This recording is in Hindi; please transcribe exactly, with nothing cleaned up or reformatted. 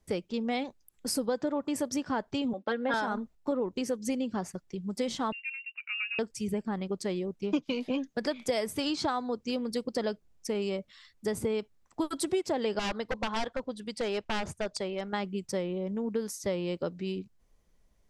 से कि मैं सुबह तो रोटी सब्जी खाती हूँ, पर मैं हाँ। शाम को रोटी सब्जी नहीं खा सकती। मुझे शाम तक चीजें खाने को चाहिए होती है। मतलब जैसे ही शाम होती है मुझे कुछ अलग चाहिए। जैसे कुछ भी चलेगा, मेरे को बाहर का कुछ भी चाहिए, पास्ता चाहिए, मैगी चाहिए, नूडल्स चाहिए, कभी